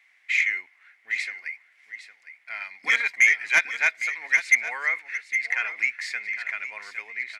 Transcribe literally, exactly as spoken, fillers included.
shoe recently. Recently. Um, what does this mean? Is that is that something we're going to see more of? These kind of leaks and these kind of vulnerabilities?